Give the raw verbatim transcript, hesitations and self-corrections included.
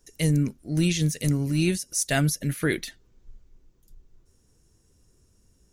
in lesions in leaves, stems, and fruit.